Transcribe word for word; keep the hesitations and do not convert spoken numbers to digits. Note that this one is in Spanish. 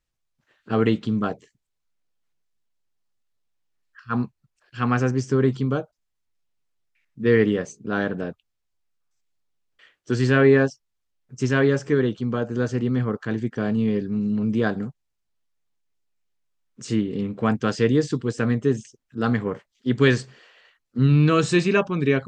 A Breaking Bad. Jam- ¿Jamás has visto Breaking Bad? Deberías, la verdad. Tú sí sabías, sí sabías que Breaking Bad es la serie mejor calificada a nivel mundial, ¿no? Sí, en cuanto a series, supuestamente es la mejor. Y pues, no sé si la pondría